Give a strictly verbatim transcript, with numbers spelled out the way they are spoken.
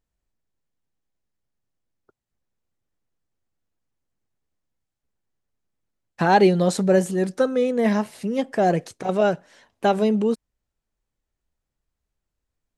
Cara, e o nosso brasileiro também, né? Rafinha, cara, que tava, tava em busca.